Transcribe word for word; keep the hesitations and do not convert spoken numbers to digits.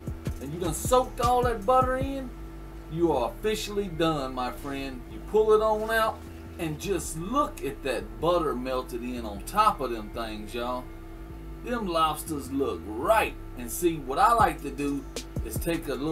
and you done soaked all that butter in, you are officially done, my friend. You pull it on out and just look at that butter melted in on top of them things, y'all. Them lobsters look right. And see, what I like to do is take a little